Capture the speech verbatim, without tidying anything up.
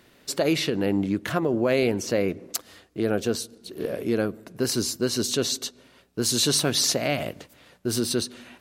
station and you come away and say, you know, just, uh, you know, this is this is just this is just so sad. This is just,